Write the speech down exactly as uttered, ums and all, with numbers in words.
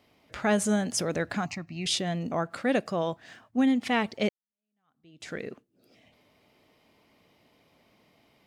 presence or their contribution are critical, when in fact it may not be true.